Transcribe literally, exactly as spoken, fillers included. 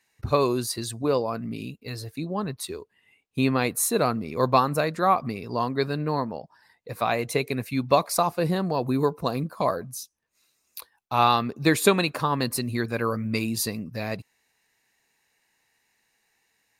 impose his will on me is if he wanted to. He might sit on me or bonsai drop me longer than normal if I had taken a few bucks off of him while we were playing cards. Um, there's so many comments in here that are amazing that